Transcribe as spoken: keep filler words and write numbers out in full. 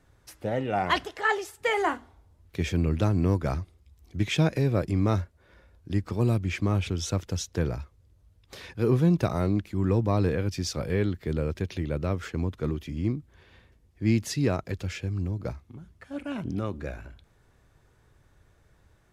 סטלה. אל תקרא לי סטלה. כשנולדה נוגה, ביקשה אווה אימה לקרוא לה בשמה של סבתא סטלה. ראובן טען כי הוא לא בא לארץ ישראל כדי לתת לילדיו שמות גלותיים, והציע את השם נוגה. מה קרה, נוגה?